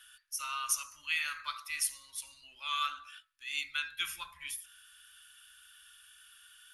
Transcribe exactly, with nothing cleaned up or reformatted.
Ça, ça pourrait impacter son, son moral, et même deux fois plus.